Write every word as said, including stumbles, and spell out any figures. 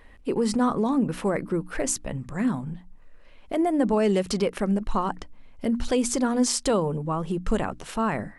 It was not long before it grew crisp and brown. And then the boy lifted it from the pot and placed it on a stone while he put out the fire.